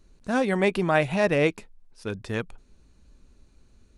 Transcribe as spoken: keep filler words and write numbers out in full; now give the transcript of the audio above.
"Now you're making my head ache," said Tip.